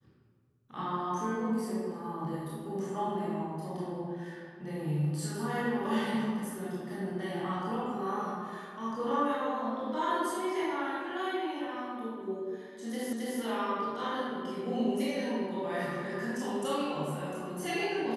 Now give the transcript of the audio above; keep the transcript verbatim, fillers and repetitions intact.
아 불고기새우구나. 네 쪼끔 부럽네요. 저도 네 주 사 일로 빨리 바뀌었으면 좋겠는데 아 그렇구나. 아 그러면 또 다른 취미 생활 클라이밍이랑 또 뭐 주짓수랑 또 다른 이렇게 몸 움직이는 거 말고 약간 정적인 거 없어요? 저는 책 읽는 거